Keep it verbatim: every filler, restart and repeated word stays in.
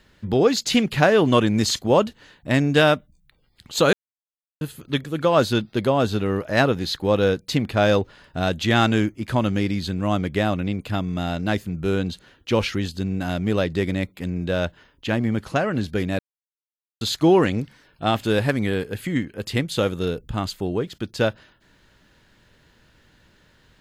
boys. Tim Cahill not in this squad, and uh, so the, the guys that the guys that are out of this squad are Tim Cahill, uh, Gianu Economides, and Ryan McGowan, and in come uh, Nathan Burns, Josh Risdon, uh, Mile Deganek, and uh, Jamie McLaren has been added to scoring after having a, a few attempts over the past four weeks, but. Uh,